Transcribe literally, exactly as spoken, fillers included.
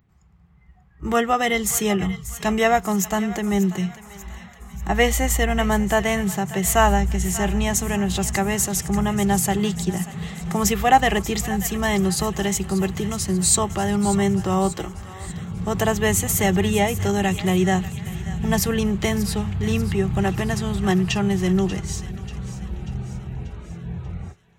Vuelvo a ver el cielo, cambiaba constantemente. A veces era una manta densa, pesada, que se cernía sobre nuestras cabezas como una amenaza líquida, como si fuera a derretirse encima de nosotros y convertirnos en sopa de un momento a otro. Otras veces se abría y todo era claridad, un azul intenso, limpio, con apenas unos manchones de nubes.